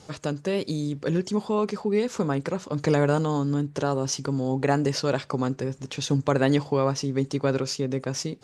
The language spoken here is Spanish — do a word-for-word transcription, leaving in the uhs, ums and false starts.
Bastante. Y el último juego que jugué fue Minecraft, aunque la verdad no, no he entrado así como grandes horas como antes. De hecho, hace un par de años jugaba así veinticuatro siete casi.